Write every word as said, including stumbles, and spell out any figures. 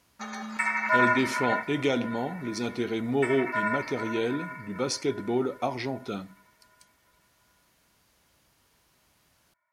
Elle défend également les intérêts moraux et matériels du basket-ball argentin.